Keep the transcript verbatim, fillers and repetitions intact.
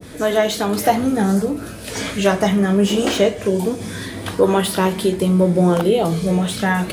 Nós já estamos terminando, já terminamos de encher tudo. Vou mostrar aqui, tem bombom ali, ó. Vou mostrar